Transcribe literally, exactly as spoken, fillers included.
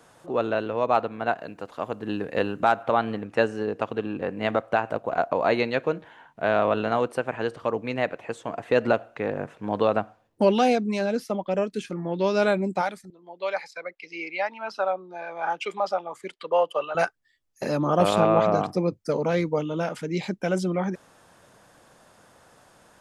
ولا اللي هو بعد ما لا انت تاخد ال... ال- بعد طبعا الامتياز تاخد ال- النيابه بتاعتك و- او ايا يكن، آه، ولا ناوي تسافر حديث تخرج؟ مين هيبقى تحسه افيد لك آه، في الموضوع ده؟ والله يا ابني انا لسه ما قررتش في الموضوع ده، لان انت عارف ان الموضوع له حسابات كتير. يعني مثلا آه، هنشوف مثلا لو في ارتباط ولا لا. آه، ما اعرفش هل الواحد اه. هيرتبط قريب ولا لا، فدي حتة لازم الواحد